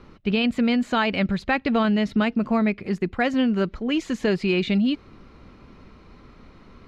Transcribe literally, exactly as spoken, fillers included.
To gain some insight and perspective on this, Mike McCormick is the president of the Police Association. He